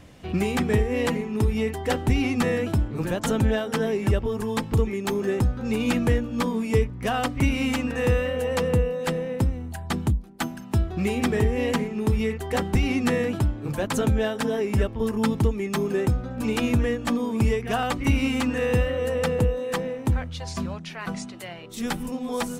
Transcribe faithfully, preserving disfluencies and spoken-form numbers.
Nimeni nu e ca tine, în viața mea i-a apărut o minune. Nimeni nu e ca tine. Nimeni nu e ca tine, în viața mea i-a apărut o minune. Nimeni nu e ca tine. Purchase your tracks today. Ce frumos